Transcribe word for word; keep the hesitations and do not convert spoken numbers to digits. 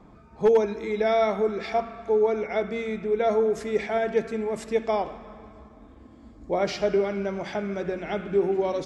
هو الإله الحق والعبيد له في حاجة وافتقار، وأشهد أن محمدًا عبده ورسوله